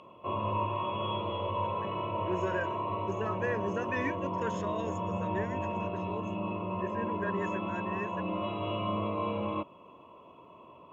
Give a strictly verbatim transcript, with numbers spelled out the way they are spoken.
Vous avez, vous avez, vous avez eu votre chance, vous avez eu votre chance. Laissez-nous gagner cette année, c'est bon.